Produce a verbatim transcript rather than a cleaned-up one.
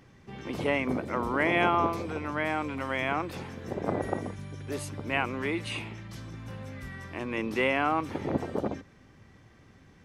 We came around and around and around this mountain ridge and then down